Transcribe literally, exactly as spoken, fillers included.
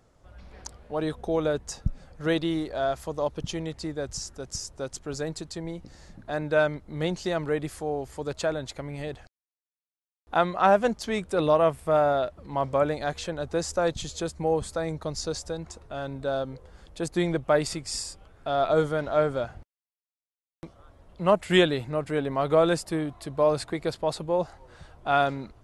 what do you call it, ready uh, for the opportunity that's that's that's presented to me, and um, mentally I'm ready for for the challenge coming ahead. Um, I haven't tweaked a lot of uh, my bowling action at this stage. It's just more staying consistent and um, just doing the basics uh, over and over. Not really, not really. My goal is to to bowl as quick as possible. Um,